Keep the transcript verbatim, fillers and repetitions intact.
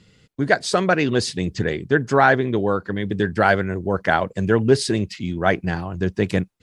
we've got somebody listening today. They're driving to work, or maybe they're driving to work out, and they're listening to you right now. And they're thinking,